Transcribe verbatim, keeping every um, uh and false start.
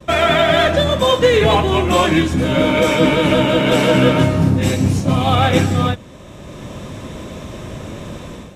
Inside my